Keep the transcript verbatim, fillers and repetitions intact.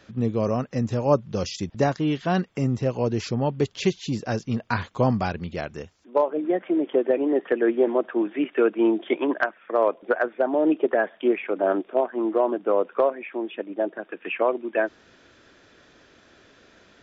نگاران انتقاد داشتید. دقیقاً انتقاد شما به چه چیز از این احکام برمیگرده؟ واقعیت اینه که در این اطلاعیه ما توضیح دادیم که این افراد از زمانی که دستگیر شدن تا هنگام دادگاهشون شدیداً تحت فشار بودن.